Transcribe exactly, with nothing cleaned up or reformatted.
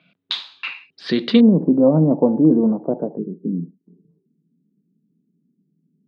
Sitini ukigawanya kwa mbili unapata thelathini.